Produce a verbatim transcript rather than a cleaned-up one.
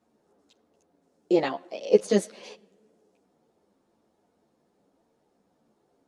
You know, it's just